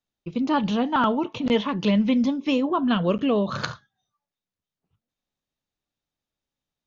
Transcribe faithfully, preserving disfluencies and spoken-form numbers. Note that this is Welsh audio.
Rhaid fi fynd adre nawr cyn i'r rhaglen fynd yn fyw am naw o'r gloch.